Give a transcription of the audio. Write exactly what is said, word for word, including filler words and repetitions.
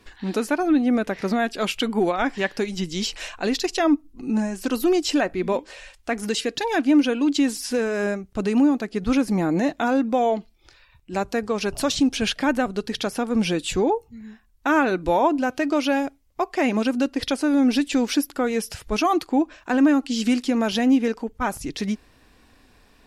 No to zaraz będziemy tak rozmawiać o szczegółach, jak to idzie dziś, ale jeszcze chciałam zrozumieć lepiej, bo tak z doświadczenia wiem, że ludzie z, podejmują takie duże zmiany albo dlatego, że coś im przeszkadza w dotychczasowym życiu, mhm. albo dlatego, że okej, okay, może w dotychczasowym życiu wszystko jest w porządku, ale mają jakieś wielkie marzenie, wielką pasję, czyli